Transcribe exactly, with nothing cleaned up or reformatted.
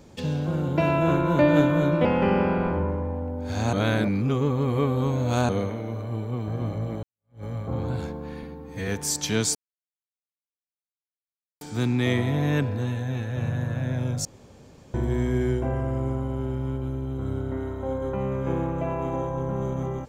I know it's just the nearness.